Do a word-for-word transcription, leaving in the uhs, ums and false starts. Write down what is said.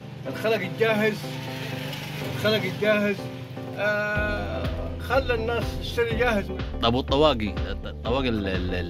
الخلق الجاهز الخلق الجاهز آه خلى الناس تشتري جاهز. ابو الطواقي الطواقي